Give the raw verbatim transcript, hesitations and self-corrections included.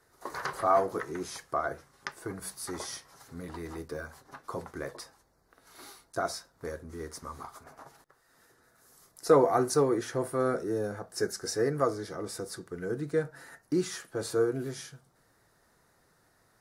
brauche ich bei fünfzig Milliliter komplett. Das werden wir jetzt mal machen. So, also ich hoffe, ihr habt jetzt gesehen, was ich alles dazu benötige. Ich persönlich